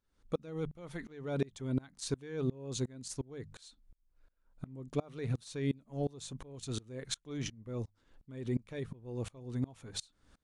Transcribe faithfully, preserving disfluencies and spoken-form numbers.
but they were perfectly ready to enact severe laws against the Whigs, and would gladly have seen all the supporters of the Exclusion Bill made incapable of holding office.